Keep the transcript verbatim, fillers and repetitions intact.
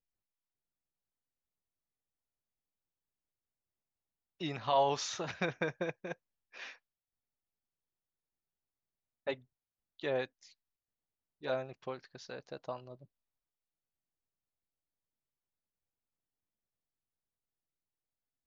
In-house. E, Evet. Güvenlik politikası, evet, evet, anladım.